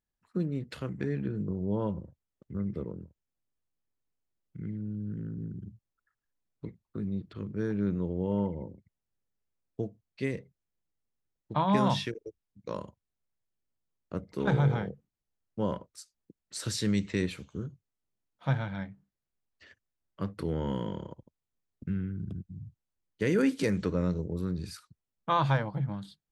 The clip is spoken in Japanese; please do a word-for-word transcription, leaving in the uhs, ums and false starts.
特に食べるのは、なんだろうな。うーん。特に食べるのは、ホッケ、ホッケのあ塩とか、ああ、はいはいはい。と、まあ、刺身定食。はいはいはい。あとは、うーん、弥生県とかなんかご存知ですか？ああ、はい、わかります。